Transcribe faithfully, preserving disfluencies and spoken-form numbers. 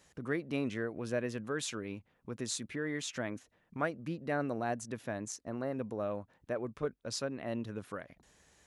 The great danger was that his adversary, with his superior strength, might beat down the lad's defense and land a blow that would put a sudden end to the fray.